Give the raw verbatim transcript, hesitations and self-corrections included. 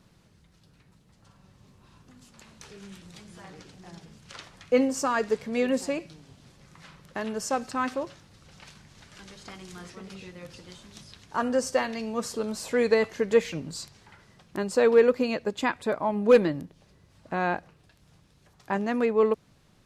Inside the community. And the subtitle? Understanding Muslims through their traditions. Understanding Muslims through their traditions. And so we're looking at the chapter on women. Uh, and then we will look